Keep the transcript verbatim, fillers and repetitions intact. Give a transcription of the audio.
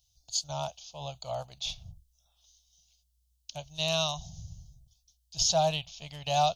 It's not full of garbage. I've now decided, figured out